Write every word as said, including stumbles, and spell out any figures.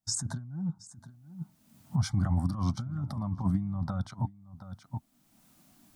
z cytryny, z cytryny, osiem gramów drożdży, to nam powinno dać, dać